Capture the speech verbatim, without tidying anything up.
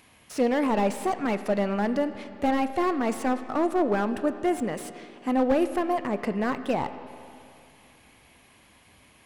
Sooner had I set my foot in London than I found myself overwhelmed with business, and away from it I could not get.